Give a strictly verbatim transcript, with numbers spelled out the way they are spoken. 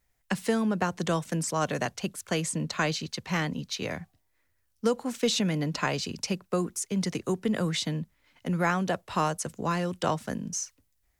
a film about the dolphin slaughter that takes place in Taiji, Japan each year. Local fishermen in Taiji take boats into the open ocean and round up pods of wild dolphins.